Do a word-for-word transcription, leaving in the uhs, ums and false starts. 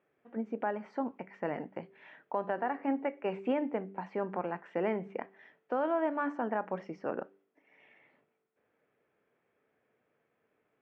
Los principales son excelentes. Contratar a gente que sienten pasión por la excelencia. Todo lo demás saldrá por sí solo.